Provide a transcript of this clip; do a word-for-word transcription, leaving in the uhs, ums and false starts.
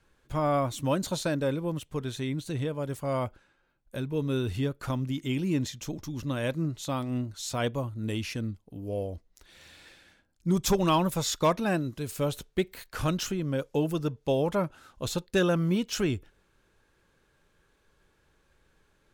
Et par småinteressante albums på det seneste. Her var det fra albumet Here Come the Aliens i to tusind og atten, sangen Cyber Nation War. Nu to navne fra Skotland. Det første Big Country med Over the Border, og så Del Amitri